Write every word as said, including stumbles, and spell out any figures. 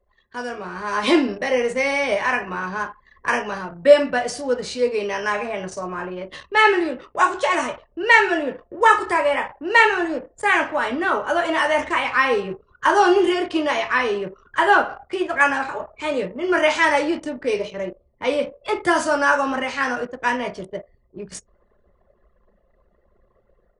هذا معها هم بررسي أرق معها أرق معها بين بأسود الشيء إن ناقه هنا الصوماليين ما مليون واقو تعالى ما مليون واقو تاجرة ما مليون سنة كواي نو أذو إن أذر كاي عايو أذو نغير كنا عايو أذو كيد قانا حنيو نن مريحانا يوتيوب كيد حري هاي أنت صناعة مريحانا وإتقانا جرت يكس